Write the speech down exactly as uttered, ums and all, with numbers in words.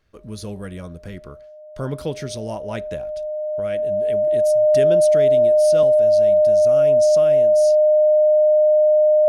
was already on the paper. Permaculture is a lot like that, right? And, and it's demonstrating itself as a design science